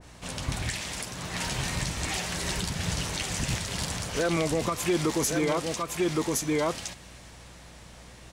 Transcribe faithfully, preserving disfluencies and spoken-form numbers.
Vraiment, une quantité de considérable. Une quantité de considérable.